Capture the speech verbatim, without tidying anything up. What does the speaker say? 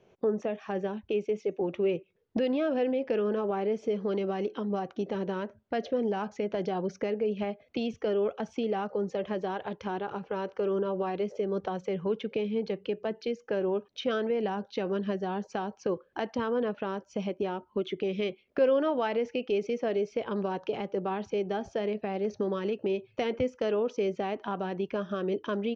उनसठ हजार cases report हुए। दुनिया भर में कोरोना वायरस से होने वाली अमवात की तादाद पचपन लाख से तजावुज़ कर गई है। तीस करोड़ अस्सी लाख उनसठ हजार अठारह अफराद कोरोना वायरस से मुतासर हो चुके हैं, जबकि पच्चीस करोड़ छियानवे लाख चौवन हजार सात सौ अट्ठावन अफराद सेहतयाब हो चुके हैं। कोरोना वायरस के केसेस और इससे अमवात के एतबार से दस सर फहरिस्त ममालिक में तैंतीस करोड़ से ज़ायद आबादी का हामिल अमरीका